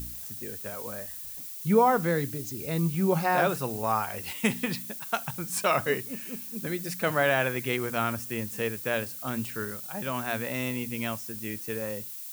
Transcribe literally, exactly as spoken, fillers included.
to do it that way. You are very busy, and you have... That was a lie. I'm sorry. Let me just come right out of the gate with honesty and say that that is untrue. I don't have anything else to do today